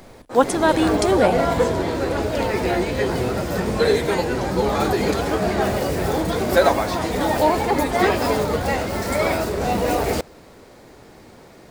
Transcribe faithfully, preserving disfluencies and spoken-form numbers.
What have I been doing?